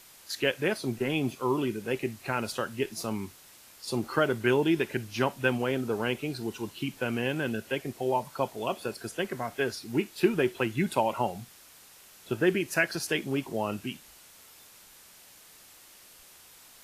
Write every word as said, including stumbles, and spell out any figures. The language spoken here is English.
they have some games early that they could kind of start getting some some credibility that could jump them way into the rankings, which would keep them in. And if they can pull off a couple upsets, because think about this, week two they play Utah at home. So if they beat Texas State in week one, beat